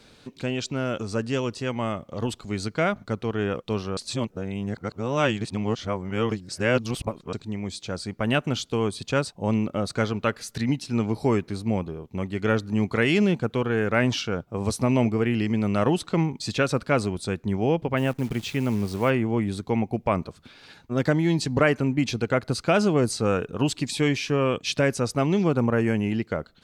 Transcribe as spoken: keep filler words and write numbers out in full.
Конечно, задела тема русского языка, который тоже и не как гала, или с ним к нему сейчас. И понятно, что сейчас он, скажем так, стремительно выходит из моды. Многие граждане Украины, которые раньше в основном говорили именно на русском, сейчас отказываются от него по понятным причинам, называя его языком оккупантов. На комьюнити Брайтон-Бич это как-то сказывается? Русский все еще считается основным в этом районе или как?